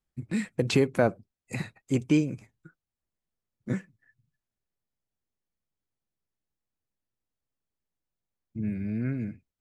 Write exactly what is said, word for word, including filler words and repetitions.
เป็นทริปแบบอีทติ้งอืม